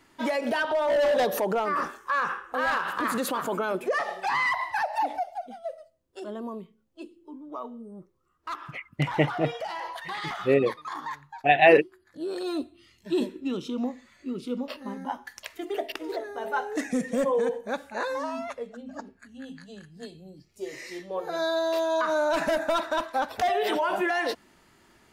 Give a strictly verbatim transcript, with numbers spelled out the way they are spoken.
Yeah, double leg for ground. Ah, ah, ah. Put ah, this one for ground. Well, mommy. You shemo, you shemo, my back. My back. Oh,